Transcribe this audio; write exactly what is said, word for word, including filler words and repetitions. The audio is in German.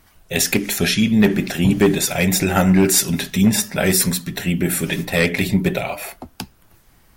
Es gibt verschiedene Betriebe des Einzelhandels und Dienstleistungsbetriebe für den täglichen Bedarf.